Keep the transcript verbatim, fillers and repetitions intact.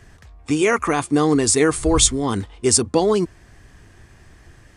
The aircraft known as Air Force One is a Boeing